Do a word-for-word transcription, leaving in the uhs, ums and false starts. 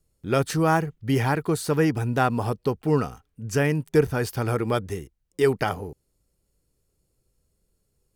लछुआर बिहारको सबैभन्दा महत्त्वपूर्ण जैन तीर्थस्थलहरूमध्ये एउटा हो।